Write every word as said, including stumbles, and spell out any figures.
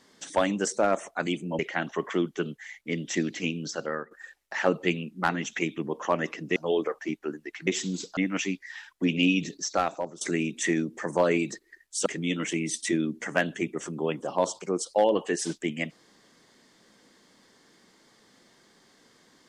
find the staff, and even when they can't recruit them into teams that are helping manage people with chronic conditions, older people in the conditions community. We need staff, obviously, to provide some communities to prevent people from going to hospitals. All of this is being